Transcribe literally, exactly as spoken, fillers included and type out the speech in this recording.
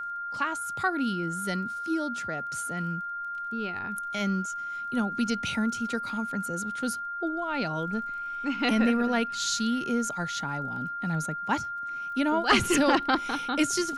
class parties and field trips and yeah. And, you know, we did parent-teacher conferences, which was wild. And they were like, she is our shy one. And I was like, what? You know, so it's just